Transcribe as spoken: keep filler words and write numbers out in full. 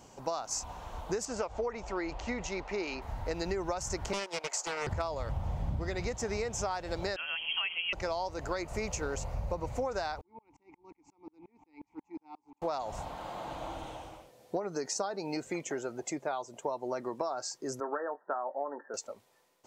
bus. This is a forty-three Q G P in the new Rustic Canyon exterior color. We're going to get to the inside in a minute, look at all the great features, but before that, we want to take a look at some of the new things for two thousand twelve. One of the exciting new features of the two thousand twelve Allegro bus is the rail style awning system.